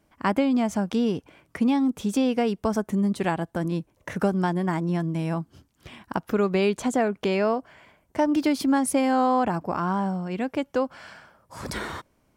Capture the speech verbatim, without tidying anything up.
아들 녀석이 그냥 디제이가 이뻐서 듣는 줄 알았더니 그것만은 아니었네요. 앞으로 매일 찾아올게요. 감기 조심하세요. 라고, 아유, 이렇게 또,